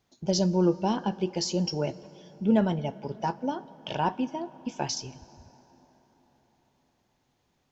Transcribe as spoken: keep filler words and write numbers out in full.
Desenvolupar aplicacions web d'una manera portable, ràpida i fàcil.